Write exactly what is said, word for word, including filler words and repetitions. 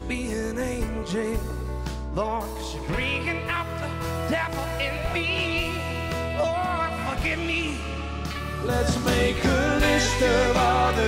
be an angel, Lord, 'cause you're bringing out the devil in me. Lord, forgive me. Let's make a list of all the